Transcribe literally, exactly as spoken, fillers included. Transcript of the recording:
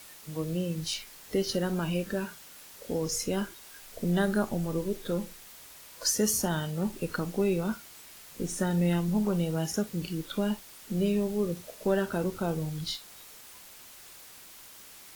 ngo mingi kutekyera amahega kwosya kunaga omu rubuto kusa esaano ekagweywa esaano ya muhogo nebaasa kugiitwa n'ey'oburo kukora akaru karungi